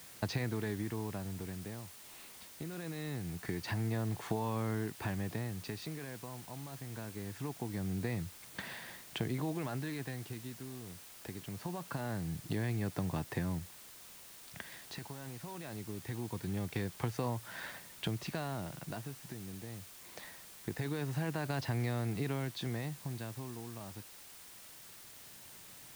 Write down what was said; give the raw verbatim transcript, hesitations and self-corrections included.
자체의 노래 위로라는 노래인데요. 이 노래는 그 작년 구월 발매된 제 싱글 앨범 엄마 생각의 수록곡이었는데 좀 이 곡을 만들게 된 계기도 되게 좀 소박한 여행이었던 것 같아요. 제 고향이 서울이 아니고 대구거든요. 이게 벌써 좀 티가 났을 수도 있는데 그 대구에서 살다가 작년 일월쯤에 혼자 서울로 올라와서